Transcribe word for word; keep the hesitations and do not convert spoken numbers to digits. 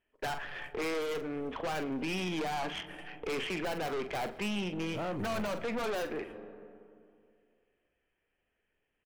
Eh, Juan Díaz, eh, Silvana Beccatini. Ah, no, no, tengo la...